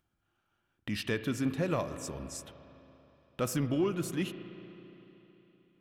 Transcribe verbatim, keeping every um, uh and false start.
Die Städte sind heller als sonst. Das Symbol des Lichts